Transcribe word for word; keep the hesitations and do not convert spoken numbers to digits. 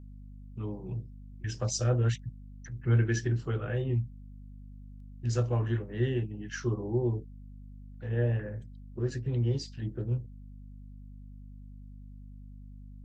no mês passado, acho que foi a primeira vez que ele foi lá e eles aplaudiram ele, ele chorou. É coisa que ninguém explica, né?